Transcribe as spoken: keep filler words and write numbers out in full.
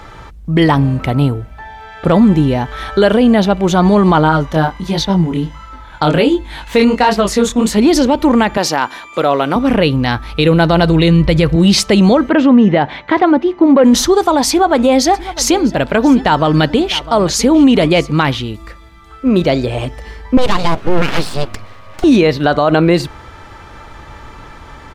Blancaneu. Però un dia la reina es va posar molt malalta i es va morir. El rei, fent cas dels seus consellers, es va tornar a casar, però la nova reina era una dona dolenta i egoista i molt presumida. Cada matí, convençuda de la seva bellesa, sempre preguntava el mateix al seu mirallet màgic. Mirallet, mirallet màgic, qui és la dona més